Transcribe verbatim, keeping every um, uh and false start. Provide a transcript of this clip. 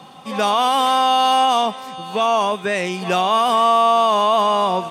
لا و ویلا